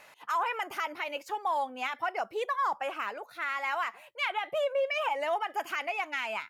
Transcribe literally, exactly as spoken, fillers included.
เอาให้มันทันภายในชั่วโมงเนี้ยเพราะเดี๋ยวพี่ต้องออกไปหาลูกค้าแล้วอ่ะเนี่ยเดี๋ยวพี่พี่ไม่เห็นเลยว่ามันจะทันได้ยังไงอ่ะ